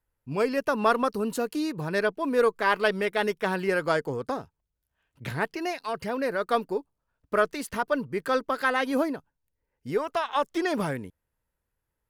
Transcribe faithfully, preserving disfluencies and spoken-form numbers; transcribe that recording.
मैले त मर्मत हुन्छ कि भनेर पो मेरो कारलाई मेकानिककहाँ लिएर गएको हो त, घाँटी नै अँठ्याउने रकमको प्रतिस्थापन विकल्पका लागि होइन। यो त अति नै भयो नि!